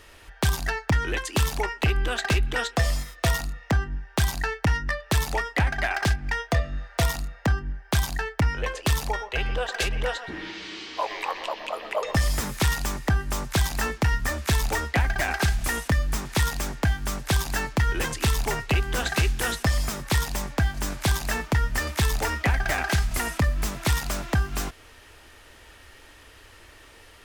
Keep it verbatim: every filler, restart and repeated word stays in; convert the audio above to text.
Let's eat potatoes, potatoes. Potata. Let's eat potatoes, potatoes. Oh, oh, oh, oh, oh. Potata. Let's eat potatoes, potatoes. Potata.